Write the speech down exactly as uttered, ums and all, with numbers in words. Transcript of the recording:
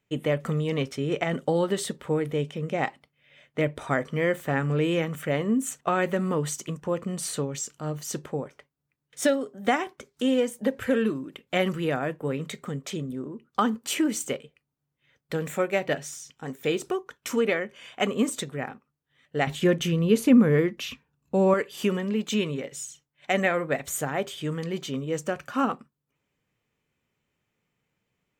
their community and all the support they can get. Their partner, family, and friends are the most important source of support. So that is the prelude, and we are going to continue on Tuesday. Don't forget us on Facebook, Twitter, and Instagram. Let Your Genius Emerge, or Humanly Genius, and our website, humanly genius dot com.